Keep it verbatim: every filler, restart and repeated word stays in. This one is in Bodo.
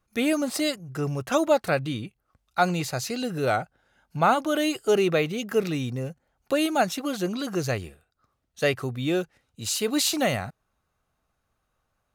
बेयो मोनसे गोमोथाव बाथ्रा दि आंनि सासे लोगोआ माबोरै ओरैबायदि गोरलैयैनो बै मानसिफोरजों लोगो जायो, जायखौ बियो इसेबो सिनाया!